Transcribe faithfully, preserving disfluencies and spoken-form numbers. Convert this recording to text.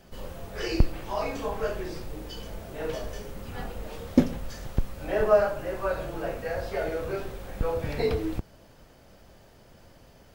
How you talk like this? Never. Never, never do like that. Yeah, you're good. Don't